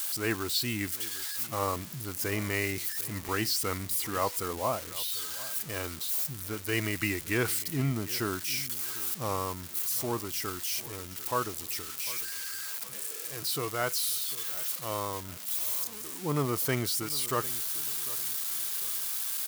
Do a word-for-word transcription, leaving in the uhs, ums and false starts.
they receive, um, that they may embrace them throughout their lives, and that they may be a gift in the church, um, for the church and part of the church. And so that's um, one of the things that struck